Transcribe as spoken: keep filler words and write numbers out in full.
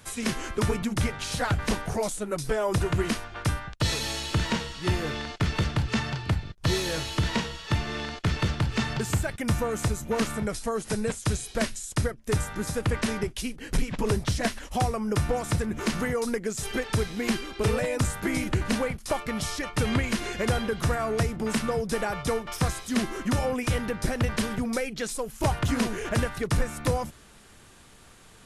See the way you get shot for crossing the boundary. Yeah, yeah. The second verse is worse than the first in this respect. Scripted specifically to keep people in check. Harlem to Boston, real niggas spit with me. But land speed, you ain't fucking shit to me. And underground labels know that I don't trust you. You only independent till you major, so fuck you. And if you're pissed off,